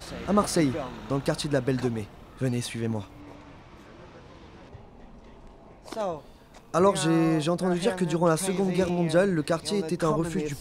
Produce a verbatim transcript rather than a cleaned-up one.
À Marseille, dans le quartier de la Belle de Mai. Venez, suivez-moi. Alors j'ai entendu dire que durant la Seconde Guerre mondiale, le quartier était un refuge du